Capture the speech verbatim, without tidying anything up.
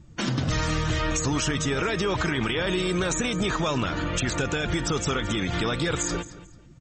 Слушайте радио Крым Реалии на средних волнах. Частота пятьсот сорок девять килогерц.